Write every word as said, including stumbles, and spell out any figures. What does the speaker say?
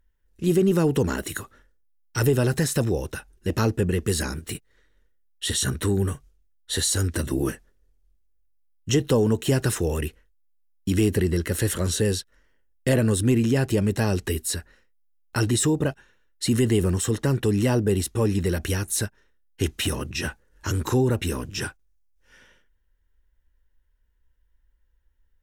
Gli veniva automatico. Aveva la testa vuota, le palpebre pesanti. sessantuno, sessantadue. Gettò un'occhiata fuori. I vetri del Café Français erano smerigliati a metà altezza. Al di sopra si vedevano soltanto gli alberi spogli della piazza e pioggia, ancora pioggia.